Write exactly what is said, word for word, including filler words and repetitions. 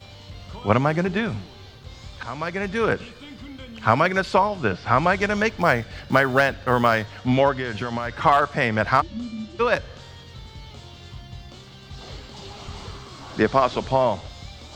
What am I going to do? How am I going to do it? How am I going to solve this? How am I going to make my, my rent or my mortgage or my car payment? How am I going to do it? The Apostle Paul